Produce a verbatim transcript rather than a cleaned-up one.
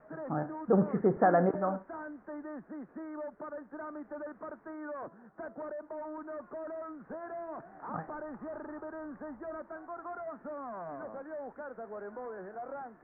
Ouais. Donc tu fais ça à la maison. Ouais.